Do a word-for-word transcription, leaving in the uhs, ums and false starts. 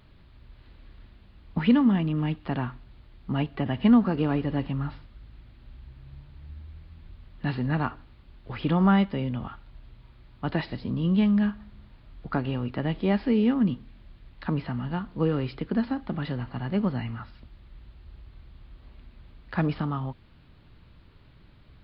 お火の前に参ったら、参っただけのおかげはいただけます。なぜなら、お広前というのは、私たち人間がおかげをいただきやすいように、神様がご用意してくださった場所だからでございます。神様を